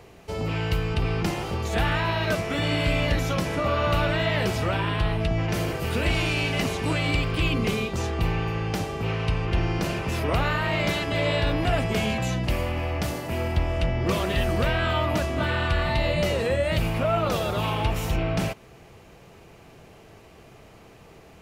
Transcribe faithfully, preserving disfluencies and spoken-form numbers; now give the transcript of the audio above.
Tired of being so cut and dry, clean and squeaky neat, trying in the heat, running round with my head cut off.